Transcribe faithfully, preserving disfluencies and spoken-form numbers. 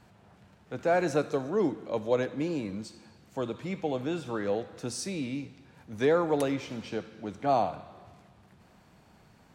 That that is at the root of what it means for the people of Israel to see their relationship with God.